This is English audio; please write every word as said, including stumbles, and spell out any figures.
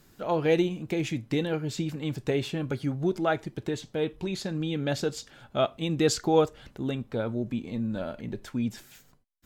already. In case you didn't receive an invitation but you would like to participate, please send me a message uh, in Discord. The link uh, will be in uh, in the tweet